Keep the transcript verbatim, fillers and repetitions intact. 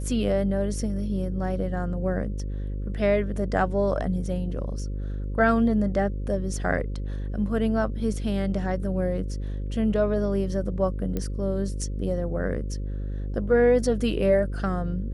Sia, noticing that he had lighted on the words, "prepared for the devil and his angels," groaned in the depth of his heart, and putting up his hand to hide the words, turned over the leaves of the book and disclosed the other words. "The birds of the air come,